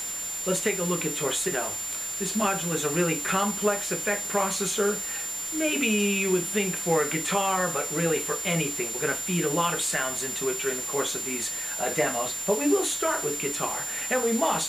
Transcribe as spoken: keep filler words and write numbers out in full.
Let's take a look at Torcido. This module is a really complex effect processor. Maybe you would think for a guitar, but really for anything. We're going to feed a lot of sounds into it during the course of these uh, demos. But we will start with guitar, and we must